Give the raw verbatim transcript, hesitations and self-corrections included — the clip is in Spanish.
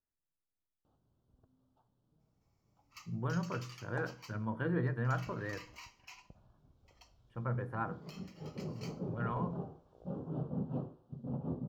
Bueno, pues a ver, las mujeres deberían tener más poder. Eso para empezar. Bueno,